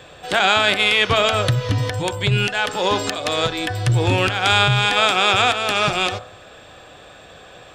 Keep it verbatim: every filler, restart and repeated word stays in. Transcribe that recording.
Saheb Govinda Pokhari Pune